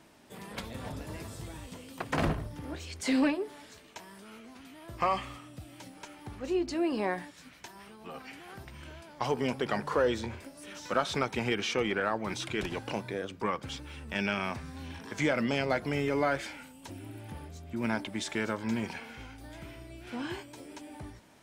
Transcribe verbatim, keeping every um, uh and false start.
What are you doing? Huh? What are you doing here? Look, I hope you don't think I'm crazy, but I snuck in here to show you that I wasn't scared of your punk-ass brothers. And uh, if you had a man like me in your life, you wouldn't have to be scared of him neither. What?